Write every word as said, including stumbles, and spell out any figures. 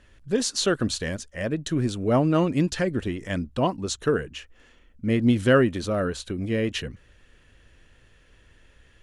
This circumstance, added to his well-known integrity and dauntless courage, made me very desirous to engage him.